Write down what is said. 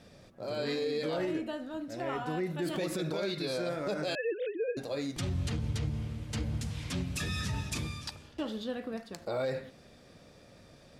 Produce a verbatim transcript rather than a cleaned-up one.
Euh, Droid Adventure. Euh, Droid de Space Droid. Tout ça. Droid. J'ai déjà la couverture. Ah ouais.